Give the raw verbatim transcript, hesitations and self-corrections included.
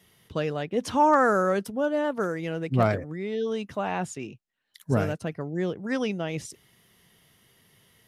play like it's horror or it's whatever. You know, they kept right. it really classy. So right. that's like a really, really nice